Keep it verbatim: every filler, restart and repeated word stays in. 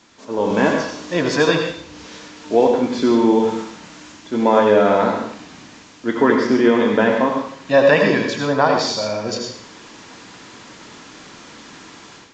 Hello Matt. Hey Vasily. Welcome to to my uh, recording studio in Bangkok. Yeah, thank you. It's really nice. Uh, this is